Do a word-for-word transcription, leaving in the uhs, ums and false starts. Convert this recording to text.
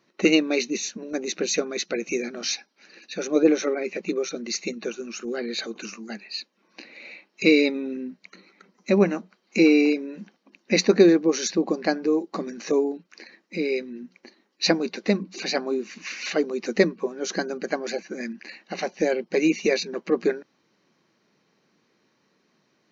teñen máis dis, unha dispersión máis parecida a nosa. O sea, os modelos organizativos son distintos de uns lugares a outros lugares. E, e bueno, e, isto que vos estou contando comenzou eh, xa moito tempo, xa moi, fai moito tempo. Nos cando empezamos a, a facer pericias no propio